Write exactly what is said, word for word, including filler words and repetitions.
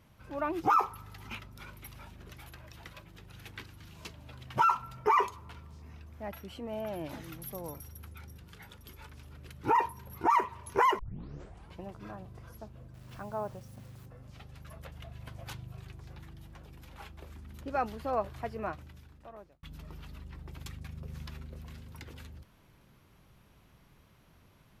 호랑이. 야, 조심해. 무서워. 걔는 그만 됐어. 반가워졌어. 디바 무서워. 가지마. 떨어져.